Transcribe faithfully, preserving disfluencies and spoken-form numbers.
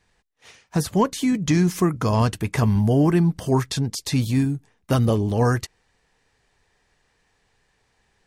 Has what you do for God become more important to you than the Lord